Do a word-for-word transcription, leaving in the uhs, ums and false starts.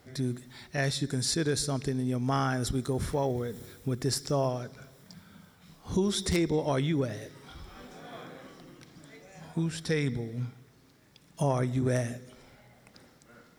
To ask you to consider something in your mind as we go forward with this thought. Whose table are you at? Whose table are you at?